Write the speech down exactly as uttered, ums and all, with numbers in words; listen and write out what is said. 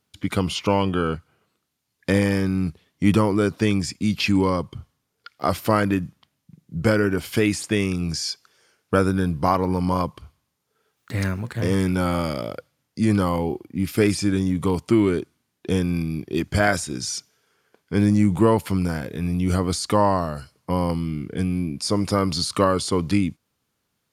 become stronger and you don't let things eat you up, I find it better to face things rather than bottle them up. Damn, okay. And, uh, you know, you face it and you go through it and it passes. And then you grow from that and then you have a scar. Um, and sometimes the scar is so deep